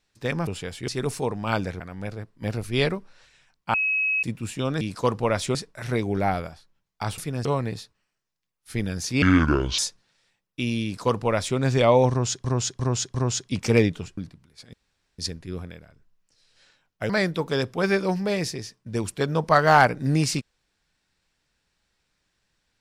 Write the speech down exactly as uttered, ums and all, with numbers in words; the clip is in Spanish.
sistema asociación financiero formal de me, me refiero a instituciones y corporaciones reguladas, a asociaciones financieras y corporaciones de ahorros ros, ros, ros, y créditos múltiples en sentido general. Hay un momento que después de dos meses de usted no pagar ni siquiera